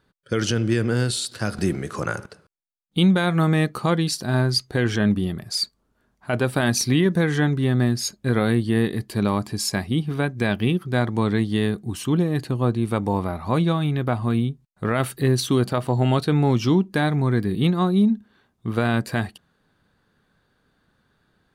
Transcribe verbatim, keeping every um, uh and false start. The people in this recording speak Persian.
پرژن بی ام اس تقدیم می کند. این برنامه کاری است از پرژن بی ام اس. هدف اصلی پرژن بی ام اس ارائه اطلاعات صحیح و دقیق درباره اصول اعتقادی و باورهای آیین بهایی، رفع سوء تفاهمات موجود در مورد این آیین و تحقیق